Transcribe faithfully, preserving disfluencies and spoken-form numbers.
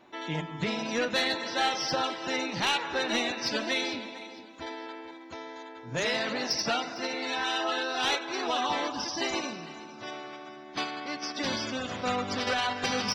In the event of something happening to me, there is something I would like you all to see. It's just a photograph of